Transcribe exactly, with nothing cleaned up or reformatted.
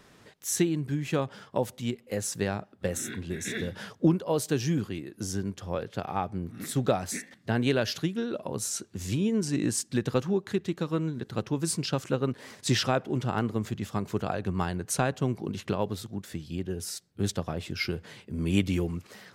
Zehn Bücher auf die S W R-Bestenliste. Und aus der Jury sind heute Abend zu Gast Daniela Striegel aus Wien. Sie ist Literaturkritikerin, Literaturwissenschaftlerin. Sie schreibt unter anderem für die Frankfurter Allgemeine Zeitung und ich glaube so gut für jedes österreichische Medium.